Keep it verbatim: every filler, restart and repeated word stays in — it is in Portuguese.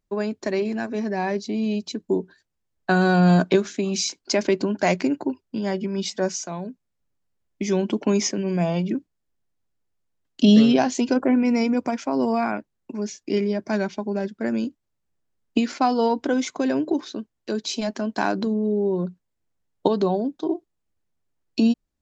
Eu entrei, na verdade, e, tipo, ah, eu fiz, tinha feito um técnico em administração junto com o ensino médio. E Sim. assim que eu terminei, meu pai falou, ah, você- ele ia pagar a faculdade pra mim e falou pra eu escolher um curso. Eu tinha tentado odonto